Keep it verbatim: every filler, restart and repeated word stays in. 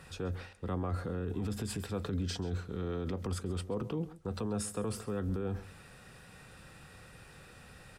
w ramach inwestycji strategicznych dla polskiego sportu. Natomiast starostwo jakby